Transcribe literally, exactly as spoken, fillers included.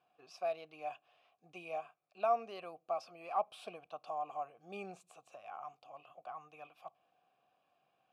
Sverige det, det land i Europa som ju i absoluta tal har minst så att säga antal och andel fattiga.